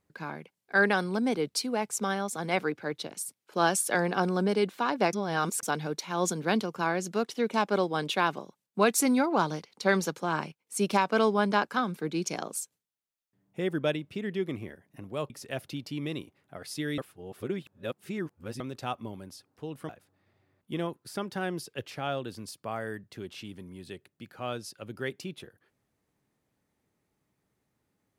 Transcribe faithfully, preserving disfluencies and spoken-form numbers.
card. Earn unlimited two x miles on every purchase. Plus, earn unlimited five x miles on hotels and rental cars booked through Capital One Travel. What's in your wallet? Terms apply. See Capital One dot com for details. Hey everybody, Peter Dugan here, and welcome to F T T Mini, our series full of fear from the top moments pulled from life. You know, sometimes a child is inspired to achieve in music because of a great teacher.